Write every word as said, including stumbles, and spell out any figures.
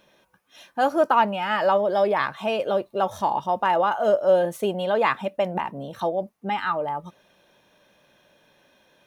ก็คือตอนเนี้ยเราเราอยากให้เราเราขอเขาไปว่าเออๆซีนนี้เราอยากให้เป็นแบบนี้เขาก็ไม่เอาแล้ว